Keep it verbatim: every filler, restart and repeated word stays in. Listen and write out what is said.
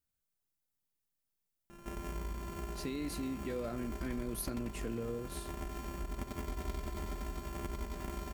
Sí, sí, yo a mí, a mí me gustan mucho los